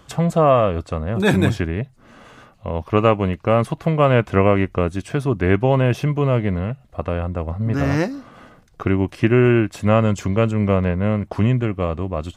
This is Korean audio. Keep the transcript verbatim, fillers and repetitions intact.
청사였잖아요. 집무실이. 어, 그러다 보니까 소통관에 들어가기까지 최소 네 번의 신분 확인을 받아야 한다고 합니다. 네. 그리고 길을 지나는 중간중간에는 군인들과도 마주